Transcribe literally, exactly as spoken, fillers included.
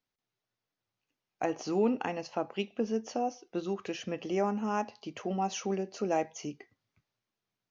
Als Sohn eines Fabrikbesitzers besuchte Schmidt-Leonhard die Thomasschule zu Leipzig.